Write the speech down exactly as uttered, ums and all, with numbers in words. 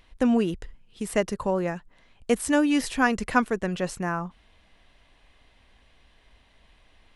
them weep, he said to Kolya. It's no use trying to comfort them just now.